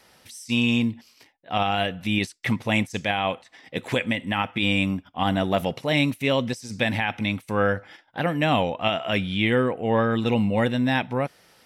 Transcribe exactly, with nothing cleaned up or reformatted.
We've seen uh, these complaints about equipment not being on a level playing field. This has been happening for, I don't know, a, a year or a little more than that, Brooke.